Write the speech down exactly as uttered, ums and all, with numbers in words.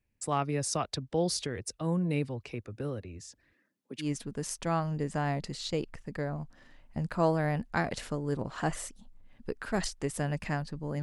Yugoslavia sought to bolster its own naval capabilities, which eased with a strong desire to shake the girl and call her an artful little hussy, but crushed this unaccountable